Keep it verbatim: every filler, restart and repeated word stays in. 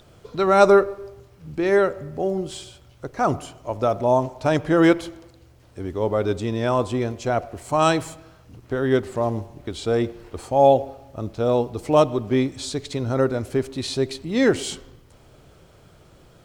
The rather bare bones account of that long time period, if we go by the genealogy in chapter five, the period from, you could say, the fall until the flood would be sixteen fifty-six years.